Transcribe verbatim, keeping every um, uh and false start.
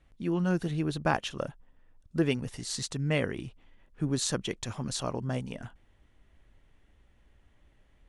you will know that he was a bachelor, living with his sister Mary, who was subject to homicidal mania.